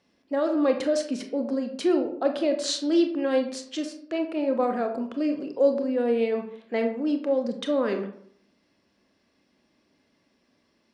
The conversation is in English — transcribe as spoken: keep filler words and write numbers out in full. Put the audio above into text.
Now that my tusk is ugly too, I can't sleep nights just thinking about how completely ugly I am, and I weep all the time.